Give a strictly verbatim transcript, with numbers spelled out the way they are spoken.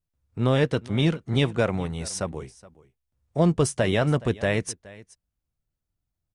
Но этот мир не в гармонии с собой. Он постоянно пытается